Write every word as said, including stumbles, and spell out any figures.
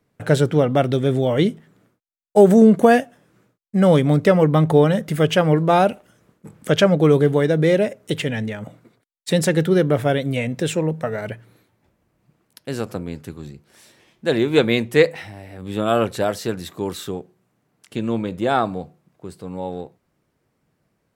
a casa tua, al bar dove vuoi, ovunque noi montiamo il bancone, ti facciamo il bar, facciamo quello che vuoi da bere e ce ne andiamo, senza che tu debba fare niente, solo pagare. Esattamente così. Da lì ovviamente eh, bisogna allacciarsi al discorso: che nome diamo questo nuovo